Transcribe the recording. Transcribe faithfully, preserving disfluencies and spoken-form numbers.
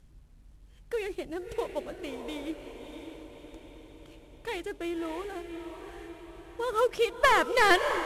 ก็ยังเห็นน้ำตัวปกติดีใครจะไปรู้ล่ะว่าเขาคิดแบบนั้น